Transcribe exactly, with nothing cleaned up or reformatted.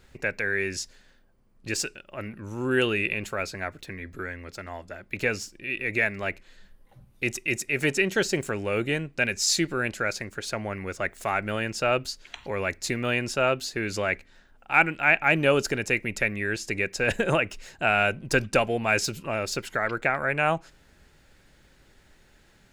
that there is just a really interesting opportunity brewing within all of that. Because again, like it's it's if it's interesting for Logan, then it's super interesting for someone with like five million subs or like two million subs who's like, I don't I, I know it's going to take me ten years to get to like uh to double my uh, subscriber count right now.